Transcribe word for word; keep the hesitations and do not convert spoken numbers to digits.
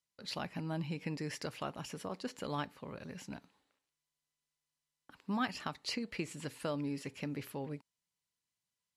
Which, like, and then he can do stuff like that as well. Just delightful, really, isn't it? I might have two pieces of film music in before we